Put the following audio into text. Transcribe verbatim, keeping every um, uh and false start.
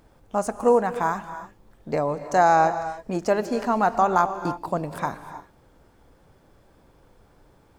รอสักครู่นะคะเดี๋ยวจะมีเจ้าหน้าที่เข้ามาต้อนรับอีกคนหนึ่งค่ะ